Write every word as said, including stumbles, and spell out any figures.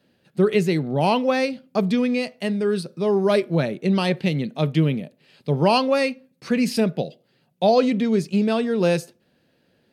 There is a wrong way of doing it, and there's the right way, in my opinion, of doing it. The wrong way, pretty simple. All you do is email your list,